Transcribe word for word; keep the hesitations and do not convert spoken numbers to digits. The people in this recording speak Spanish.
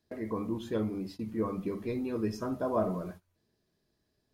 que conduce al municipio antioqueño de Santa Bárbara.